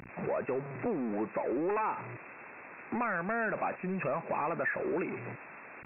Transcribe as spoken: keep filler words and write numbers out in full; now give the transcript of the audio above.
我就不走了。慢慢的把军权划拉到手里。